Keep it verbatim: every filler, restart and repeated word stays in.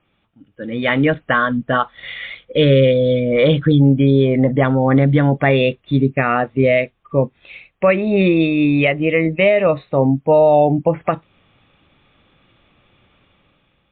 appunto, negli anni ottanta, e, e quindi ne abbiamo, ne abbiamo parecchi di casi, ecco. Poi, a dire il vero, sto un po', un po' spazzando